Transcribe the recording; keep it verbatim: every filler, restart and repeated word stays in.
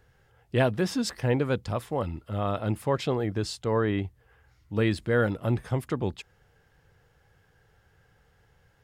Yeah, this is kind of a tough one. Uh, unfortunately, this story lays bare an uncomfortable truth.